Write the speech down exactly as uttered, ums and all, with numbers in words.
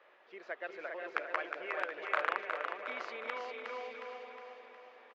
Quiere sacarse la cualquiera del escuadrón. Y si no,